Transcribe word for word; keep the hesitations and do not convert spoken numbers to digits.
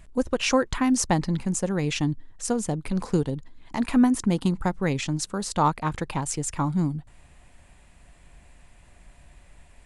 With but short time spent in consideration, so Zeb concluded, and commenced making preparations for a stalk after Cassius Calhoun.